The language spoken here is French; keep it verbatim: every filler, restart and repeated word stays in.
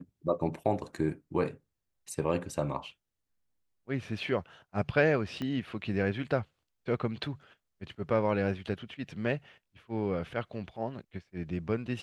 tu vas comprendre que, ouais, c'est vrai que ça marche. Oui, c'est sûr. Après aussi, il faut qu'il y ait des résultats. Tu vois, comme tout. Mais tu peux pas avoir les résultats tout de suite. Mais il faut euh, faire comprendre que c'est des bonnes décisions.